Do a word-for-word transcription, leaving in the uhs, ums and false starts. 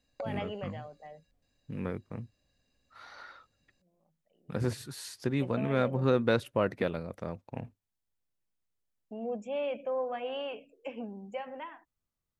वो अलग ही बिल्कुल। मजा होता है। बिल्कुल। हाँ, सही है। वैसे स- स्त्री फिर वन में तुमने आपको देखो, सबसे बेस्ट पार्ट क्या लगा था आपको? मुझे तो वही जब ना